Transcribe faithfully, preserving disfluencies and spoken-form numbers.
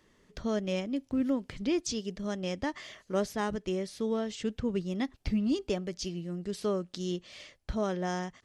토네 니 꾸롱 근데지기 토네다 로사브데 수어 슈투브이나 튜니 템버지 용규소기 토라